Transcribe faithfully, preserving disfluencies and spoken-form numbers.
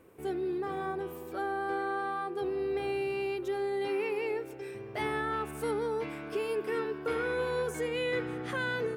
The manifold, the major leaf, barefoot, king composing, hang